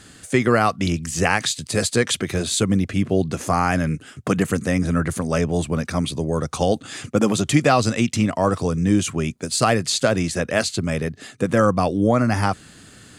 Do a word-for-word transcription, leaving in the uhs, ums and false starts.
figure out the exact statistics because so many people define and put different things under different labels when it comes to the word occult. But there was a two thousand eighteen article in Newsweek that cited studies that estimated that there are about one and a half